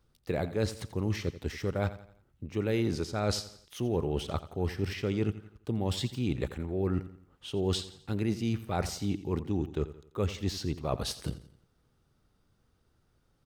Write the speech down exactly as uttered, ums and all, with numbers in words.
ترٛےٚ اگست کُنوُہ شیٚتھ تہٕ شُراہ جُلایی زٕ ساس ژور اوس اکھ کٲشُر شٲعر تہٕ موسیقی لیکھن وول سُہ اوس انگریزی فارسی اردو تہٕ کٲشرِس سۭتۍ وابستہٕ